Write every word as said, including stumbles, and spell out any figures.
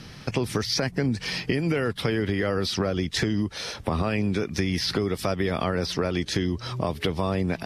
for second in their Toyota Yaris Rally two behind the Skoda Fabia R S Rally two of Divine